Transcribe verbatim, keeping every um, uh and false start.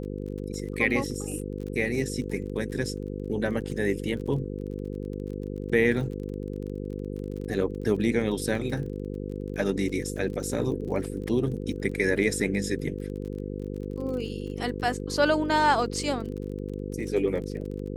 Dice, ¿qué harías, ¿qué harías si te encuentras una máquina del tiempo, pero te, lo, te obligan a usarla? ¿A dónde irías? ¿Al pasado o al futuro? Y te quedarías en ese tiempo. Uy, al pas- solo una opción. Sí, solo una opción.